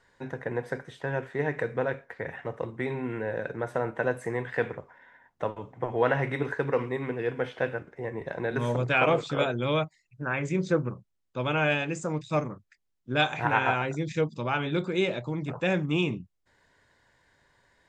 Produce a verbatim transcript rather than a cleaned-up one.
انت كان نفسك تشتغل فيها، كانت بالك احنا طالبين آه، مثلا ثلاث سنين خبرة. طب هو انا هجيب الخبرة منين من غير ما اشتغل؟ يعني انا ما هو لسه ما متخرج تعرفش بقى، أهو. اللي هو احنا عايزين خبره. طب انا لسه متخرج. لا احنا ع- عايزين خبره. طب اعمل لكم ايه؟ اكون جبتها منين؟